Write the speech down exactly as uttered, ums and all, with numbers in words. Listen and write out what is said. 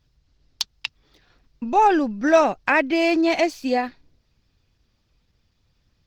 Bɔlu blɔ aɖee nye esia.